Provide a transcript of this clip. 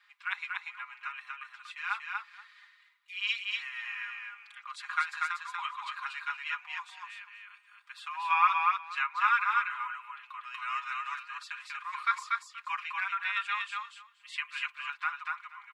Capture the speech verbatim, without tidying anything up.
y trágicas y lamentables de la sociedad. Y eh, el concejal César Lugo, el concejal de Cambiemos, eh, empezó a llamar, habló con el coordinador del norte, Sergio Rojas, y coordinaron ellos, y siempre yo estoy al tanto, porque